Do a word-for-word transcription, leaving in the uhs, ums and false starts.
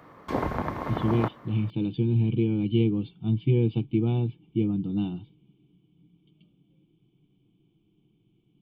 A su vez, las instalaciones de Río Gallegos han sido desactivadas y abandonadas.